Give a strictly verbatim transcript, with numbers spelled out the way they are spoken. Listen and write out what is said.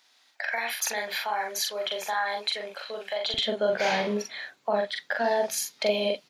Craftsman farms were designed to include vegetable gardens, orchards, day